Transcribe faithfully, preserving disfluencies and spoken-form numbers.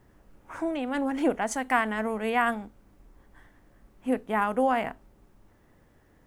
พรุ่งนี้มันวันหยุดราชการนะรู้หรือยังหยุดยาวด้วยอ่ะ